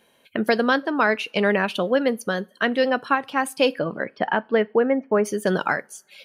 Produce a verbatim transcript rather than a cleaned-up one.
And for the month of March, International Women's Month, I'm doing a podcast takeover to uplift women's voices in the arts.